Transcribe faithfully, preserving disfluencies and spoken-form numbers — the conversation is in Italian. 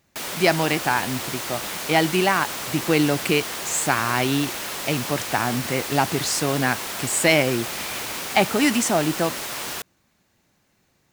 di amore tantrico, e al di là di quello che sai è importante la persona che sei. Ecco, io di solito